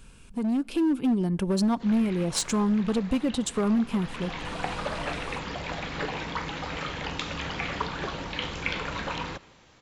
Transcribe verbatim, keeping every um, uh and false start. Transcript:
The new King of England was not merely a strong but a bigoted Roman Catholic.